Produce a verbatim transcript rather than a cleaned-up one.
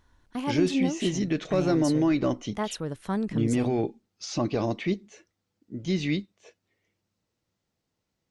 Je suis saisi de trois amendements identiques, numéros cent quarante-huit, dix-huit